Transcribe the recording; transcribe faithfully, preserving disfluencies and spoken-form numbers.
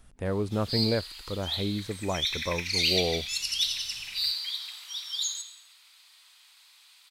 There was nothing left but a haze of light above the wall.